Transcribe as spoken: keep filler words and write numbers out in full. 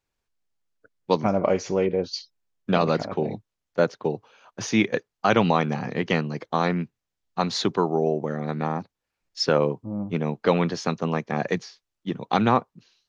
Well, kind of isolated, no, that that's kind of thing. cool. That's cool. See, I I don't mind that. Again, like I'm I'm super rural where I'm at. So, Mm, you know, going to something like that, it's, you know, I'm not.